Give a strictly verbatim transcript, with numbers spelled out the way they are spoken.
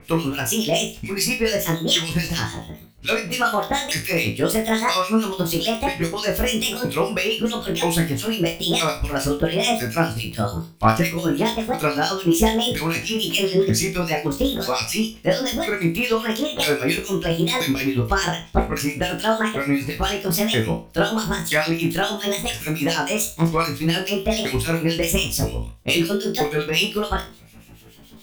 تدخل خمسين لقيت municipio de San Diego. Lo víctima mortal de este hecho se trasladó en una motocicleta y chocó de frente contra un vehículo por causa que son investigadas por las autoridades de tránsito. Pacheco Goyate fue trasladado inicialmente a una clínica en el municipio de Agustín, así, de donde fue remitido a una clínica de mayor complejidad en Valledupar por presentar traumas de pánico severo, trauma facial y trauma en las extremidades, las cuales finalmente le causaron el descenso. El conductor del vehículo